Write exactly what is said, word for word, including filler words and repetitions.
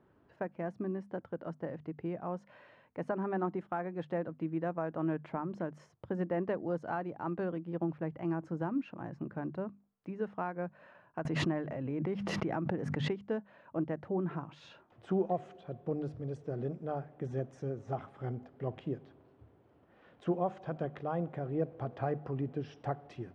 Verkehrsminister tritt aus der F D P aus. Gestern haben wir noch die Frage gestellt, ob die Wiederwahl Donald Trumps als Präsident der U S A die Ampelregierung vielleicht enger zusammenschweißen könnte. Diese Frage hat sich schnell erledigt. Die Ampel ist Geschichte und der Ton harsch. Zu oft hat Bundesminister Lindner Gesetze sachfremd blockiert. Zu oft hat er kleinkariert parteipolitisch taktiert.